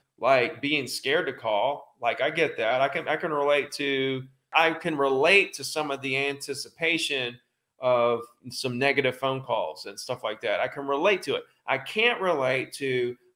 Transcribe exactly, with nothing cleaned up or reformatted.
like being scared to call. Like I get that. I can, I can relate to, I can relate to some of the anticipation of some negative phone calls and stuff like that. I can relate to it. I can't relate to